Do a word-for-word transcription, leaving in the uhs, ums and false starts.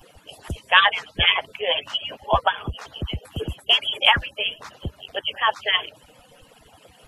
God is that good. He will allow you to do any and everything, but you have to